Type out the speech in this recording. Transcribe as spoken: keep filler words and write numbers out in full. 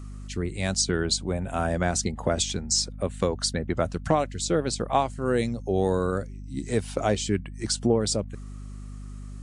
answers when I am asking questions of folks, maybe about their product or service or offering, or if I should explore something